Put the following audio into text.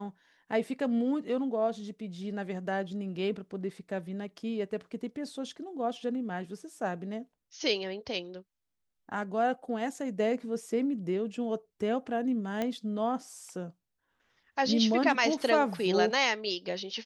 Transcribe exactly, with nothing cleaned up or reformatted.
Aí fica muito. Eu não gosto de pedir, na verdade, ninguém para poder ficar vindo aqui, até porque tem pessoas que não gostam de animais, você sabe, né? Sim, eu entendo. Agora, com essa ideia que você me deu de um hotel para animais, nossa, A me gente fica mande, mais por tranquila, favor. né, amiga? A gente